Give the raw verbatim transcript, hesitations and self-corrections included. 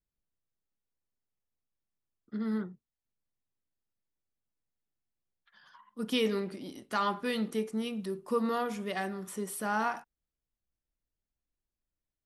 Mhm. Ok, donc tu as un peu une technique de comment je vais annoncer ça.